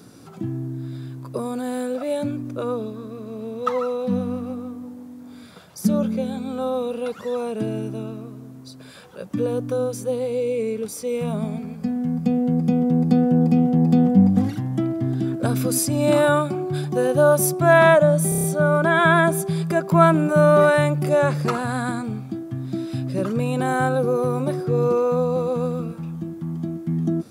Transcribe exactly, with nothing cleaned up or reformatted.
Con el viento surgen los recuerdos repletos de ilusión. La fusión de dos personas que cuando encajan germina algo mejor.